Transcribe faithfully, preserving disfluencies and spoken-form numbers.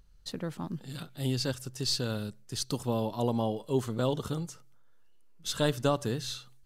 ze ervan. Ja, en je zegt het is, uh, het is toch wel allemaal overweldigend. Beschrijf dat eens.